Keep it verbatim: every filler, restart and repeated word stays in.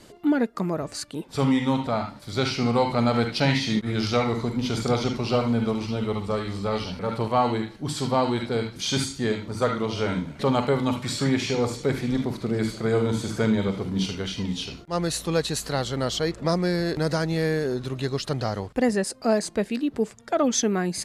Marek Komorowski. Co minuta w zeszłym roku, a nawet częściej wyjeżdżały ochotnicze straże pożarne do różnego rodzaju zdarzeń. Ratowały, usuwały te wszystkie zagrożenia. To na pewno wpisuje się O S P Filipów, który jest w Krajowym Systemie Ratowniczo-Gaśniczym. Mamy stulecie straży naszej, mamy nadanie drugiego sztandaru. Prezes O S P Filipów Karol Szymański.